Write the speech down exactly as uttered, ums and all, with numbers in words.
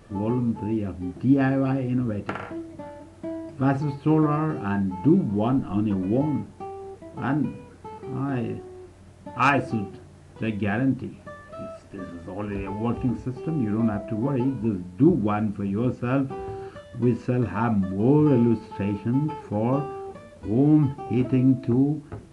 voluntary of D I Y Innovative. Vaso Solar and do one on your own, and I I should take guarantee. If this is already a working system, you don't have to worry. Just do one for yourself. We shall have more illustrations for home heating too.